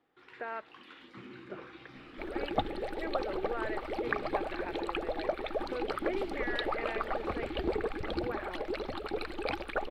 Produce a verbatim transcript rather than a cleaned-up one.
Stop. Right? There was a lot of shitty stuff that happened in my life. So I'm sitting there and I'm just like, wow.